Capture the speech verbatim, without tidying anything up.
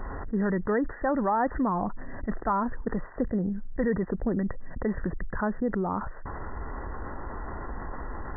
He heard a great shout arise from all, and thought with a sickening, bitter disappointment that it was because he had lost.